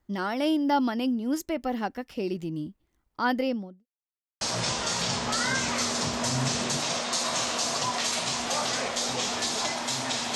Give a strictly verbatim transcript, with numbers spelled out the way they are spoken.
ನಾಳೆಯಿಂದ ಮನೆಗ್ news paper ಹಾಕಕ್ ಹೇಳಿದೀನಿ, ಆದ್ರೆ ಮೊದ್ಲು